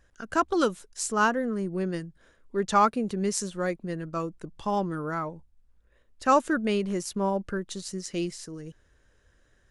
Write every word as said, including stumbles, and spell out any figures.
A couple of slatternly women were talking to Missus Reichman about the Palmer row. Telford made his small purchases hastily.